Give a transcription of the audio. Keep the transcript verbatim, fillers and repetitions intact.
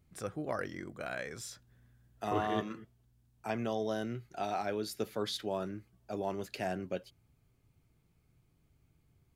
So who are you guys? Um, okay. I'm Nolan. Uh, I was the first one, along with Ken, but